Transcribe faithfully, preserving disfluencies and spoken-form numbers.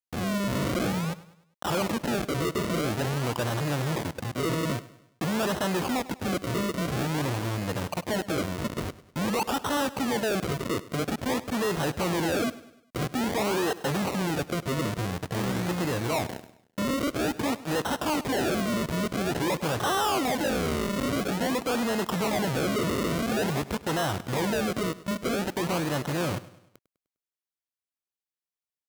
그런 패턴을 또 해주시면 이제 할 거라는 생각을 했습니다. 우리나라 사람들이 스마트폰을 이용하는 부분입니다. 카카오톡. 이거 카카오톡에 대한 카카오톡의 발전으로 통상으로 어린시민 같은 되게 많습니다. 그게 아니라 왜 카카오톡 등록하고 불렀어가지고 아 맞아 이걸로 따지면은 그동안에 너무 못했구나 너무 못했던 사람들한테는